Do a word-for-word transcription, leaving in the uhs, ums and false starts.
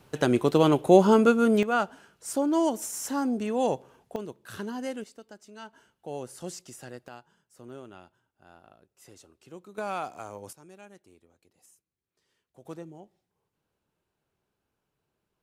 御言葉の後半部分にはその賛美を今度奏でる人たちがこう組織されたそのような聖書の記録が収められているわけです。ここでも